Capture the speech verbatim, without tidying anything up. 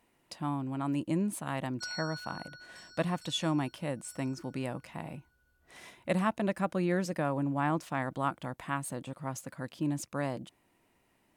tone when on the inside I'm terrified, but have to show my kids things will be okay. It happened a couple years ago when wildfire blocked our passage across the Carquinez Bridge.